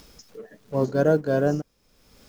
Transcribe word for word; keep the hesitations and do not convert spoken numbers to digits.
wagaragara nabi